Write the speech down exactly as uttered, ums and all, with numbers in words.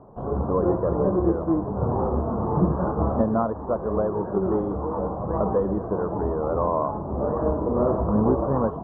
to what you're getting into, and not expect a label to be a babysitter for you at all. I mean, we pretty much